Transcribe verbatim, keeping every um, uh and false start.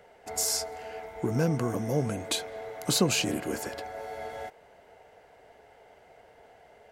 Remember a moment associated with it.